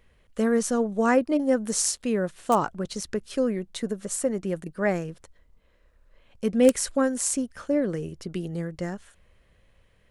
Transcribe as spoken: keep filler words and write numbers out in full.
There is a widening of the sphere of thought which is peculiar to the vicinity of the grave. It makes one see clearly to be near death.